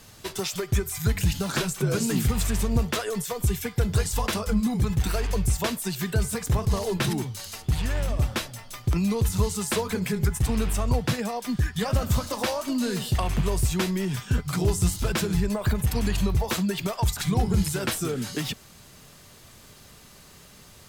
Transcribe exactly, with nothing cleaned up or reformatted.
Mutter schmeckt jetzt wirklich nach Reste. Bin nicht fünfzig, sondern dreiundzwanzig. Fick dein Drecksvater im Nu. Bin dreiundzwanzig, wie dein Sexpartner und du. Yeah. Nutzloses Sorgenkind, willst du ne Zahn-O P haben? Ja, dann frag doch ordentlich. Applaus, Yumi, großes Battle. Hiernach kannst du dich ne Woche nicht mehr aufs Klo hinsetzen. Ich